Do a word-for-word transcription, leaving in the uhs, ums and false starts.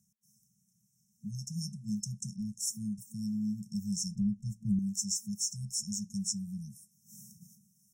Redwood wanted to Oxford following in his adoptive parents' footsteps as a conservative.